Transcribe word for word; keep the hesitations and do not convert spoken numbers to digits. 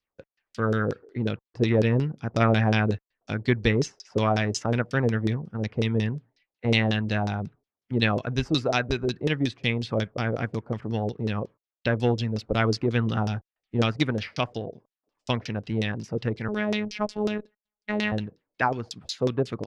for, you know, to get in. I thought I had a good base, so I signed up for an interview and I came in. And uh, you know, this was uh, the, the interviews changed, so I, I I feel comfortable, you know, divulging this. But I was given, uh, you know, I was given a shuffle function at the end, so take an array and shuffle it, and that was so difficult